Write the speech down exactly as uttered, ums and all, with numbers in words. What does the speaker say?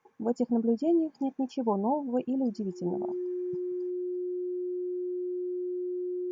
В этих наблюдениях нет ничего нового или удивительного.